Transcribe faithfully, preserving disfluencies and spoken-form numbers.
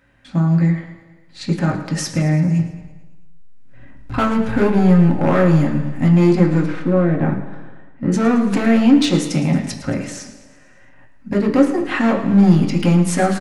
Stronger, she thought despairingly. Polypodium aureum, a native of Florida, is all very interesting in its place, but it doesn't help me to gain self